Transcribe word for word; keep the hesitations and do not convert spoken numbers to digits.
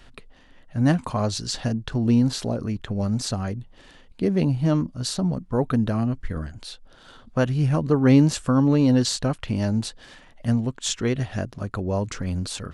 and that caused his head to lean slightly to one side, giving him a somewhat broken-down appearance. But he held the reins firmly in his stuffed hands and looked straight ahead like a well-trained servant.